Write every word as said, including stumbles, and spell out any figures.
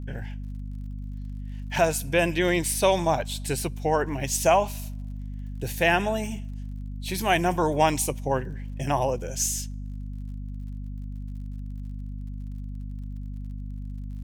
has been doing so much to support myself, the family. She's my number one supporter in all of this.